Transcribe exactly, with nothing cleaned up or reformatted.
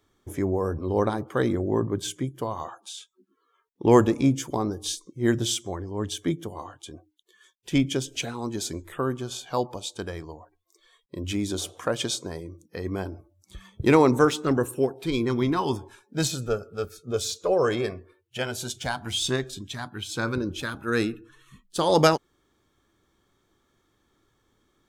of your word. And Lord, I pray your word would speak to our hearts. Lord, to each one that's here this morning, Lord, speak to our hearts and teach us, challenge us, encourage us, help us today, Lord. In Jesus' precious name, amen. You know, in verse number fourteen, and we know this is the, the, the story in Genesis chapter six and chapter seven and chapter eight. It's all about